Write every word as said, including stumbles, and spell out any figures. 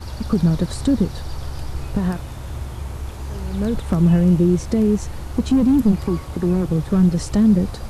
I could not have stood it. Perhaps so remote from her in these days that she had even ceased to be able to understand it.